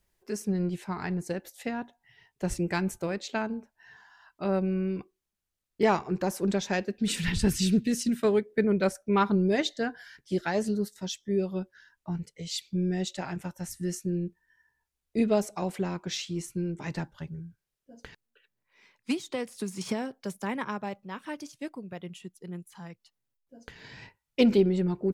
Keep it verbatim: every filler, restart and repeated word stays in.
Das in die Vereine selbst fährt, das in ganz Deutschland. Ähm, ja, und das unterscheidet mich vielleicht, dass ich ein bisschen verrückt bin und das machen möchte, die Reiselust verspüre und ich möchte einfach das Wissen übers Auflageschießen weiterbringen. Wie stellst du sicher, dass deine Arbeit nachhaltig Wirkung bei den SchützInnen zeigt? Indem ich immer gut